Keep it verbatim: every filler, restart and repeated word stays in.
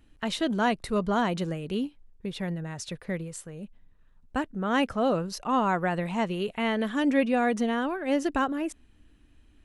"I should like to oblige a lady," returned the master courteously, "but my clothes are rather heavy, and a hundred yards an hour is about my